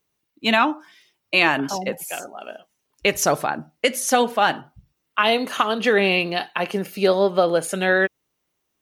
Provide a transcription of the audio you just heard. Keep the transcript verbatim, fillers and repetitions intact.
you know? And oh it's, God, I love it. It's so fun. It's so fun. I am conjuring. I can feel the listener